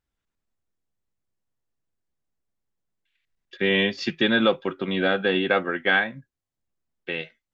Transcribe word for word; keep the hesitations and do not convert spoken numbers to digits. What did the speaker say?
Sí, si tienes la oportunidad de ir a Berghain, ve.